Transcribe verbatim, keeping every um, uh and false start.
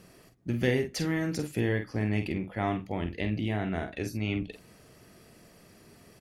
The Veterans Affairs Clinic in Crown Point, Indiana is named